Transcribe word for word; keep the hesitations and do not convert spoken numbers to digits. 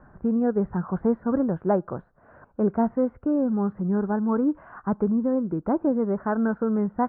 Patrocinio de San José sobre los laicos. El caso es que Monseñor Balmori ha tenido el detalle de dejarnos un mensaje